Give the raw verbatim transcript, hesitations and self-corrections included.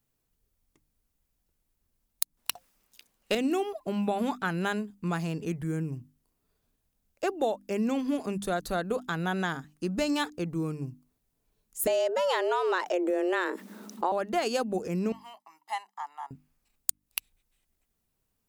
Enum mbɔho anan ma hɛn aduonu. Ebɔ enum ho ntoatoado anan a, ibenya aduonu. Sɛ yɛbenya nɔma aduonu a, ɔwɔ dɛ yɛbɔ enum ho mpɛn anan.